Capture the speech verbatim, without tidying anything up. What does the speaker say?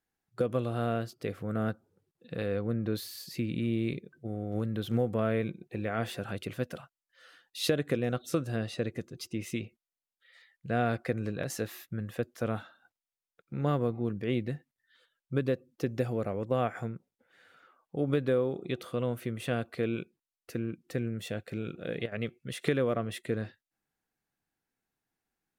قبلها تليفونات ويندوز سي اي وويندوز موبايل اللي عاشر هاي الفترة. الشركة اللي نقصدها شركة اتش تي سي، لكن للأسف من فترة ما بقول بعيدة بدأت تدهور أوضاعهم وبدأوا يدخلون في مشاكل تل, تل مشاكل، يعني مشكلة وراء مشكلة.